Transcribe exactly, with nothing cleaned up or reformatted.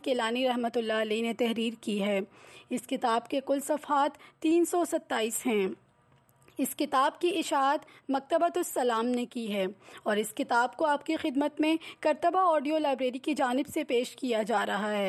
किलानी रहमतुल्लाह अलैह ने तहरीर की है। इस किताब के कुल सफ़हात तीन सौ सत्ताईस हैं। इस किताब की इशाअत मकतबतुस सलाम ने की है और इस किताब को आपकी खिदमत में करतबा ऑडियो लाइब्रेरी की जानिब से पेश किया जा रहा है।